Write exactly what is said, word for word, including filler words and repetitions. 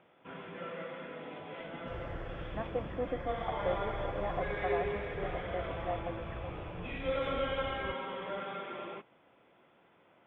Nach dem Studium absolvierte er als Verwaltungsjurist der Sozialversicherung.